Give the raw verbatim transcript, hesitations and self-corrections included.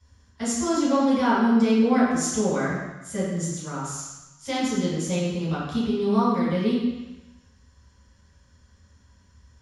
"I suppose you've only got one day more at the store," said Missus Ross. "Samson didn't say anything about keeping you longer, did he?"